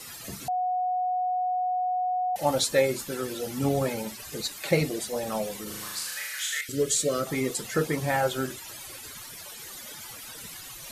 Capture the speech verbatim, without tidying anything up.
on a stage that are as annoying as cables laying all over this. It looks sloppy. It's a tripping hazard.